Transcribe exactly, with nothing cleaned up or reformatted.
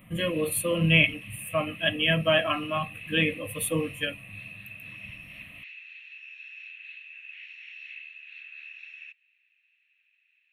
The messenger was so named from a nearby unmarked grave of a soldier.